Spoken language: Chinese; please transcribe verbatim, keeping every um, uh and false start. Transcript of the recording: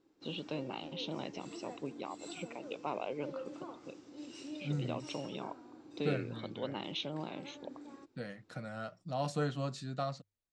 就是对男生来讲比较不一样的，就是感觉爸爸的认可可能会就是比较嗯，重要，对对于很多对对男生来说。对，可能，然后所以说，其实当时